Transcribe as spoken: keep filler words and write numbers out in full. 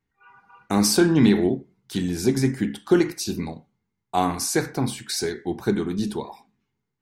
Un seul numéro, qu'ils exécutent collectivement, a un certain succès auprès de l'auditoire.